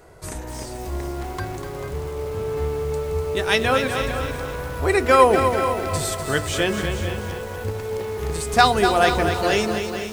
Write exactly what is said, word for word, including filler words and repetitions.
Yeah, I know. Way to go. Description. Just tell me what I can claim.